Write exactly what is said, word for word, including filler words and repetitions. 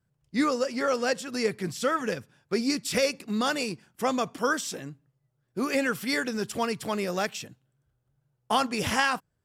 You, you're allegedly a conservative, but you take money from a person who interfered in the twenty twenty election on behalf